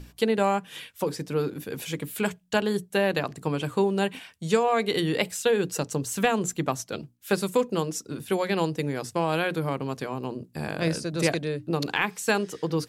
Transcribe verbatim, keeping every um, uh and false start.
idag. Folk sitter och f- försöker flirta lite. Det är alltid konversationer. Jag är ju extra utsatt som svensk i bastun. För så fort någon s- frågar någonting och jag svarar, då hör de att jag har någon, eh, ja, just det, då ska du... någon accent. Och då